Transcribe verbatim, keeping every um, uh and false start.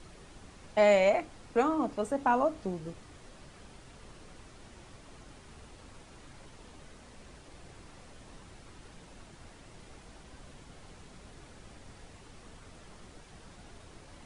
É, pronto, você falou tudo.